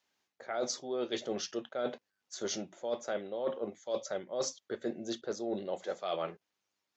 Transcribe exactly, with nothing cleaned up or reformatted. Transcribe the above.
Karlsruhe Richtung Stuttgart zwischen Pforzheim-Nord und Pforzheim-Ost befinden sich Personen auf der Fahrbahn.